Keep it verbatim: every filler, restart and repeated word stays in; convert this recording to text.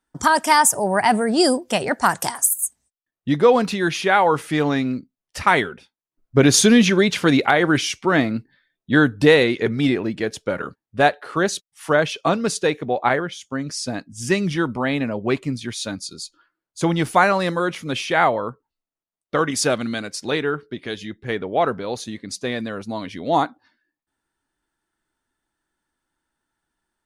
Podcast or wherever you get your podcasts. You go into your shower feeling tired, but as soon as you reach for the Irish Spring, your day immediately gets better. That crisp, fresh, unmistakable Irish Spring scent zings your brain and awakens your senses. So when you finally emerge from the shower, thirty-seven minutes later, because you pay the water bill so you can stay in there as long as you want,